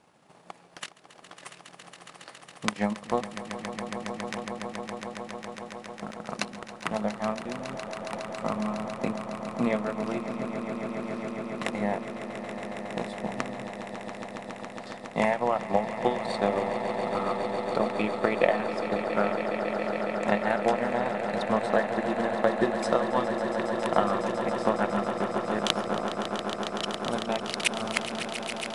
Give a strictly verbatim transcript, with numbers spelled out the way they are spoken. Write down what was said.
Jump book. Another houndoo from, uh, I think, Neo Revolution. Yeah, that's cool. Yeah, I have a lot of multiples, so um, don't be afraid to ask if uh, I have one or not, because most likely, even if I did sell one, um, I still have another.